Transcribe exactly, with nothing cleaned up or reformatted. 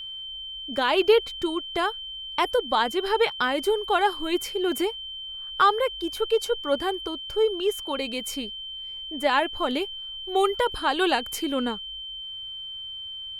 Guided ট্যুরটা এত বাজেভাবে আয়োজন করা হয়েছিল যে আমরা কিছু কিছু প্রধান তথ্যই মিস করে গেছি, যার ফলে মনটা ভালো লাগছিল না।